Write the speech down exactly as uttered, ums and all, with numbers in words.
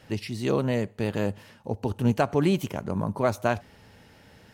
decisione per opportunità politica, dobbiamo ancora stare